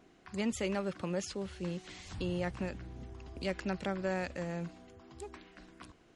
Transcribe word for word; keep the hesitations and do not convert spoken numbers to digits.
Więcej nowych pomysłów i, i jak, jak naprawdę... Yy,